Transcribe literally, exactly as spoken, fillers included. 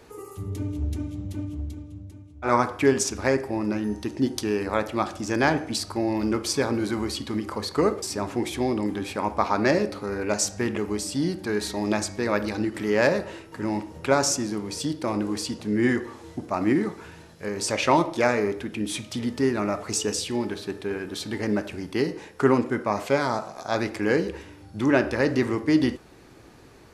À l'heure actuelle, c'est vrai qu'on a une technique qui est relativement artisanale puisqu'on observe nos ovocytes au microscope. C'est en fonction donc, de différents paramètres, l'aspect de l'ovocyte, son aspect on va dire nucléaire, que l'on classe ces ovocytes en ovocytes mûrs ou pas mûrs, euh, sachant qu'il y a euh, toute une subtilité dans l'appréciation de, de ce degré de maturité que l'on ne peut pas faire avec l'œil, d'où l'intérêt de développer des